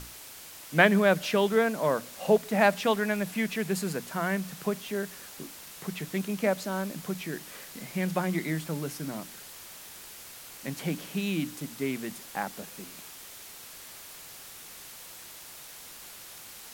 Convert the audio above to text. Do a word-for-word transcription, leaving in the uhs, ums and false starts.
Men who have children or hope to have children in the future, this is a time to put your put your thinking caps on and put your hands behind your ears to listen up and take heed to David's apathy.